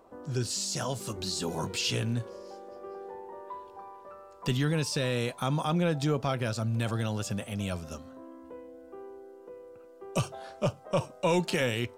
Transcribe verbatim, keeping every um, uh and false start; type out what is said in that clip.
the self-absorption that you're going to say, I'm I'm going to do a podcast. I'm never going to listen to any of them. Uh, uh, uh, okay.